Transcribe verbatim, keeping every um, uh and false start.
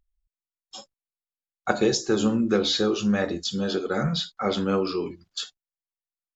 Aquest és un dels seus mèrits més grans als meus ulls.